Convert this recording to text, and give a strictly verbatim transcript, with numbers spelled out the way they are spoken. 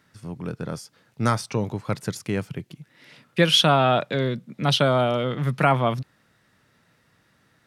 w ogóle teraz nas, członków harcerskiej Afryki? Pierwsza y, nasza wyprawa w